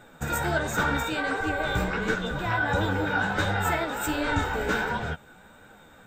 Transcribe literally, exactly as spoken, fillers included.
Tus corazones tienen fiebre porque a la una se le siente.